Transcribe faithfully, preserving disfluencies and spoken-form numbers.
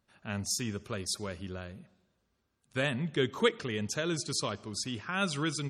and see the place where he lay. Then go quickly and tell his disciples he has risen